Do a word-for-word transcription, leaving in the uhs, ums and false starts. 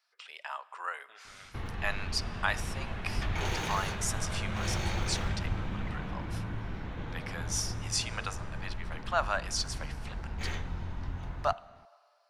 outgrew. Mm-hmm. And I think Divine's sense of humour is something that Screwtape would approve of. Because his humour doesn't appear to be very clever, it's just very flippant. But